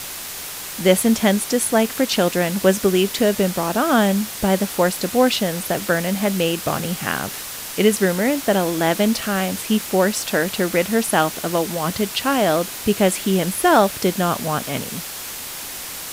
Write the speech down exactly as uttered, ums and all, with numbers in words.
This intense dislike for children was believed to have been brought on by the forced abortions that Vernon had made Bonnie have. It is rumored that eleven times he forced her to rid herself of a wanted child because he himself did not want any.